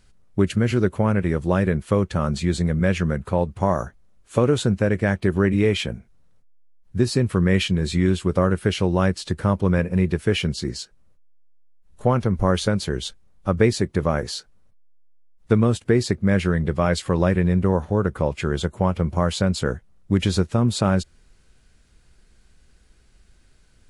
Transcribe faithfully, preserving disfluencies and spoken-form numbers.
which measure the quantity of light and photons using a measurement called P A R, photosynthetic active radiation. This information is used with artificial lights to complement any deficiencies. Quantum P A R sensors, a basic device. The most basic measuring device for light in indoor horticulture is a quantum P A R sensor, which is a thumb-sized